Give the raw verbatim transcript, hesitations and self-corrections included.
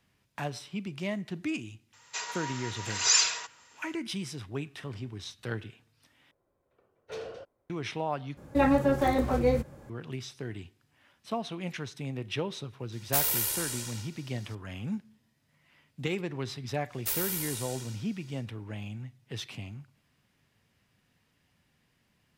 as he began to be thirty years of age. Why did Jesus wait till he was thirty? Jewish law, you were at least thirty. It's also interesting that Joseph was exactly thirty when he began to reign. David was exactly thirty years old when he began to reign as king.